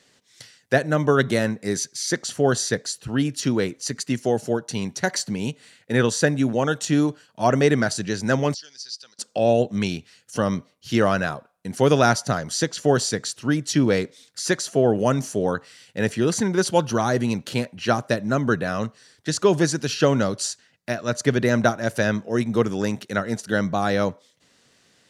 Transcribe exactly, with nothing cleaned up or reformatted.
That number again is six four six, three two eight, six four one four. Text me, and it'll send you one or two automated messages. And then once you're in the system, it's all me from here on out. And for the last time, six four six, three two eight, six four one four. And if you're listening to this while driving and can't jot that number down, just go visit the show notes at lets give a damn dot f m, or you can go to the link in our Instagram bio.